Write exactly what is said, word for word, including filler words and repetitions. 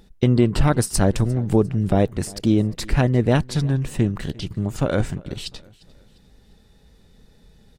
In den Tageszeitungen wurden weitestgehend keine wertenden Filmkritiken veröffentlicht.